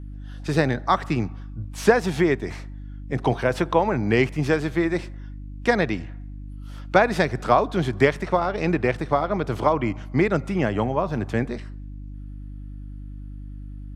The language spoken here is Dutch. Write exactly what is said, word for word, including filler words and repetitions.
Ze zijn in achttien zesenveertig in het congres gekomen, in negentien zesenveertig Kennedy. Beiden zijn getrouwd toen ze dertig waren, in de dertig waren, met een vrouw die meer dan tien jaar jonger was, in de twintig.